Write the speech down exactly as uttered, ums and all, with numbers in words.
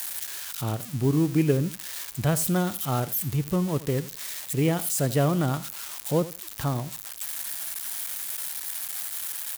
ᱟᱨ ᱵᱩᱨᱩ ᱵᱤᱞᱟᱹᱱ, ᱫᱷᱟᱥᱱᱟ ᱟᱨ ᱰᱷᱤᱯᱟᱹᱝ ᱚᱛᱮᱛ ᱨᱮᱭᱟᱜ ᱥᱟᱡᱟᱣᱱᱟ ᱚᱛ ᱴᱷᱟᱶ